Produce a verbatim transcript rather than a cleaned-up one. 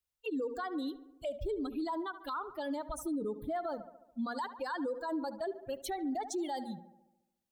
की लोकांनी तेथील महिलांना काम करण्यापासून रोखल्यावर मला त्या लोकांबद्दल प्रचंड चीड आली.